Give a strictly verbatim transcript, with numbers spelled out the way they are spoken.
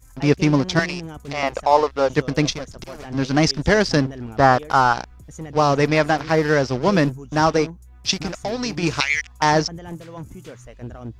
be a female attorney and all of the different things she has to do. And there's a nice comparison that uh, while they may have not hired her as a woman, now they she can only be hired as